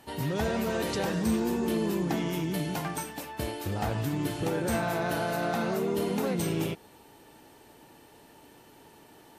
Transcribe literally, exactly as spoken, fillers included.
memecahui laju perahu.